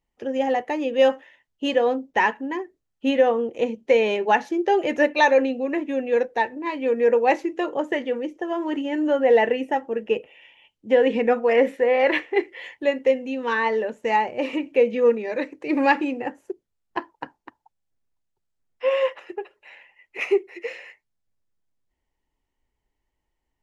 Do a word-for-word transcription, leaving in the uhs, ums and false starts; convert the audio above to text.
otros días a la calle y veo Girón, Tacna, Girón, este, Washington. Entonces, claro, ninguno es Junior Tacna, Junior Washington. O sea, yo me estaba muriendo de la risa porque yo dije, no puede ser, lo entendí mal, o sea, que Junior, ¿te imaginas?